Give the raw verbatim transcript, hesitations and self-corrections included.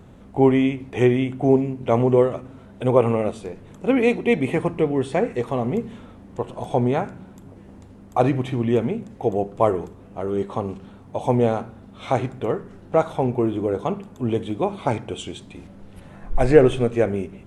কৰি ঢেৰী কোন দামোদৰ এনেকুৱা ধৰণৰ আছে তথাপি এই গোটেই বিশেষত্ববোৰ চাই এখন আমি অসমীয়া আদিপুথি বুলি আমি ক'ব পাৰোঁ আৰু এইখন অসমীয়া সাহিত্যৰ প্ৰাক শংকৰী যুগৰ এখন উল্লেখযোগ্য সাহিত্য সৃষ্টি আজিৰ আলোচনাটি আমি